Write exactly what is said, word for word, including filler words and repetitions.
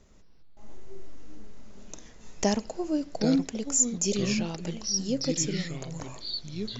торговый комплекс дирижабль екатеринбург